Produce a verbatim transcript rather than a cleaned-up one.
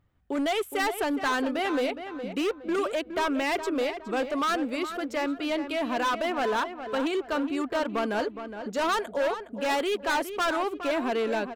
उन्नैस सए संतानबे मे डीप ब्लू एकटा मैच मे वर्तमान विश्व चैंपियन के हराबय वाला पहिल कंप्यूटर बनल जहन ओ गैरी कास्पारोव के हरेलक।